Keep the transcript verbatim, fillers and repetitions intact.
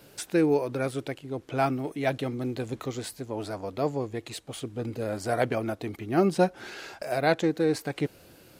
Z tyłu od razu takiego planu, jak ją będę wykorzystywał zawodowo, w jaki sposób będę zarabiał na tym pieniądze. Raczej to jest takie